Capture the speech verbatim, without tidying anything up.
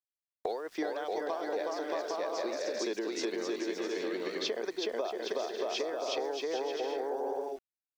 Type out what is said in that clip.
Or if you're an Apple Podcast, please consider share the good share, share, share, share, share.